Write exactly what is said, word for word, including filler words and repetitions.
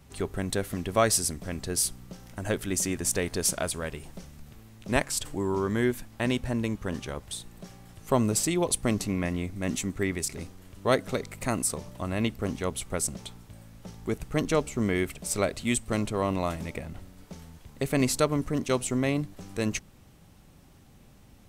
your printer from devices and printers, and hopefully see the status as ready. Next, we will remove any pending print jobs. From the See What's Printing menu mentioned previously, right-click Cancel on any print jobs present. With the print jobs removed, select Use Printer Online again. If any stubborn print jobs remain, then